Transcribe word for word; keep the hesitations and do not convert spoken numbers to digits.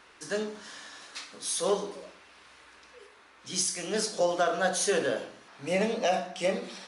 Сіздің сол дискіңіз қолдарына түседі. Менің әпкем